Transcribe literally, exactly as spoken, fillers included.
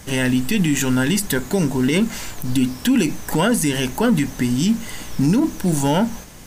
réalité du journaliste congolais de tous les coins et recoins du pays, nous pouvons